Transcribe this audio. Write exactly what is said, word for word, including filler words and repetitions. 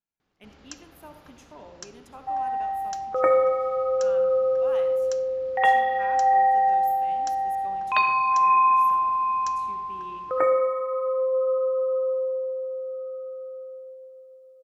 And even self-control, we didn't talk a lot about self-control, um, but to have both of those things is going to require yourself to be